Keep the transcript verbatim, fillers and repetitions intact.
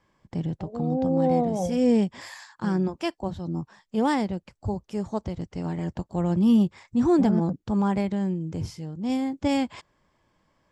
テルとかも泊まれるし、あの結構そのいわゆる高級ホテルって言われるところに日本でも泊まれるんですよね。で